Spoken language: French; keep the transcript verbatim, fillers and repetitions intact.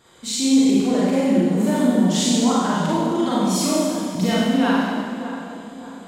Chine et pour laquelle le gouvernement chinois a beaucoup d'ambition. Bienvenue à